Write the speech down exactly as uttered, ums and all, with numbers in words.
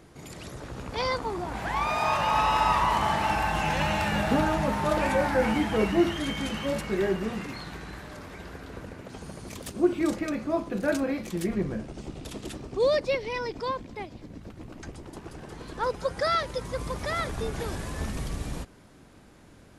Helikopter, ja ljudi. Uđi u helikopter, daj mu reći, Vilime. Uđi u helikopter. Ali po karticu, po karticu.